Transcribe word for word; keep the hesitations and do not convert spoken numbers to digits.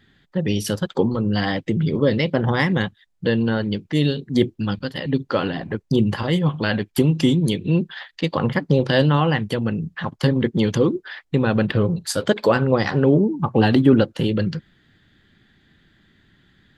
Tại vì sở thích của mình là tìm hiểu về nét văn hóa mà, nên ờ, những cái dịp mà có thể được gọi là được nhìn thấy hoặc là được chứng kiến những cái khoảnh khắc như thế, nó làm cho mình học thêm được nhiều thứ. Nhưng mà bình thường sở thích của anh ngoài ăn uống hoặc là đi du lịch thì bình